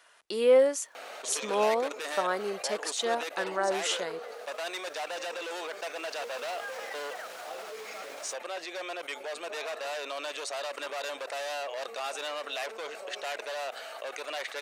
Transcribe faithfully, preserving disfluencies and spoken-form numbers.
Ears small, fine in texture and rose shape. पता नहीं मैं ज़्यादा ज़्यादा लोगों को इकट्ठा करना चाहता था, तो सपना जी का मैंने बिग बॉस में देखा था, इन्होंने जो सारा अपने बारे में बताया और कहाँ से इन्होंने अपनी लाइफ को स्टार्ट करा और कितना